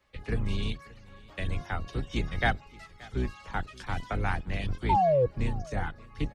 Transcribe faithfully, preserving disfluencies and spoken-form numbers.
เรื่องนี้ในข่าวธุรกิจนะครับพืชผักขาดตลาดในอังกฤษเนื่องจากพิษ